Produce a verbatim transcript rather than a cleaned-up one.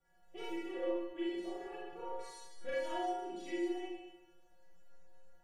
If you don't read talking about books, because I